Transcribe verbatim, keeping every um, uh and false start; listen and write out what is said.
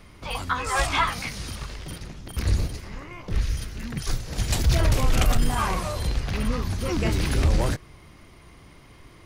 Is under attack. Teleporter online. Remove